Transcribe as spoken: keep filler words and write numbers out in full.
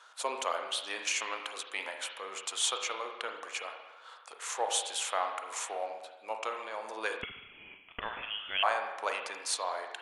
Sometimes the instrument has been exposed to such a low temperature that frost is found to have formed not only on the lid, but on the iron plate inside.